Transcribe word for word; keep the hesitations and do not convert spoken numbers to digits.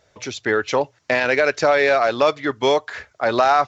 Ultra Spiritual. And I got to tell you, I love your book. I laugh